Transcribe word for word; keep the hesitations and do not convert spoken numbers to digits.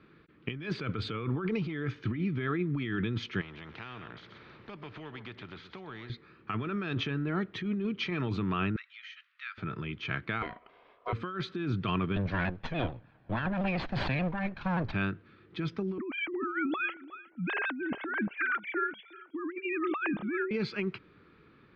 In this episode, we're going to hear three very weird and strange encounters. But before we get to the stories, I want to mention there are two new channels of mine that you should definitely check out. The first is Donovan Dread two, where I release the same great content, just a little bit various and